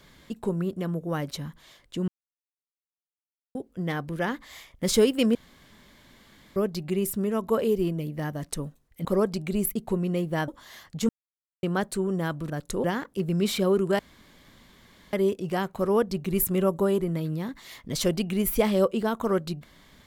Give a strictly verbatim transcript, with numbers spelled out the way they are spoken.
ikumi na mugwanja Juma na mbura nacio ithimi korwo degrees mirongo ĩrĩ na ithathatũ korwo degrees ikumi na ithathatũ Juma matu na mbura ithimi cia ũrugarĩ igakorwo degrees mirongo ĩrĩ na inya nacio degrees cia heho igakorwo